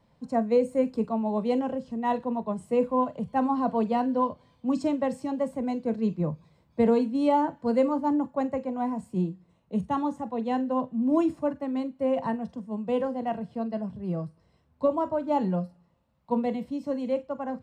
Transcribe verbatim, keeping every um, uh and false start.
Muchas veces que como gobierno regional, como consejo, estamos apoyando mucha inversión de cemento y ripio, pero hoy día podemos darnos cuenta que no es así. Estamos apoyando muy fuertemente a nuestros bomberos de la región de Los Ríos. ¿Cómo apoyarlos? Con beneficio directo para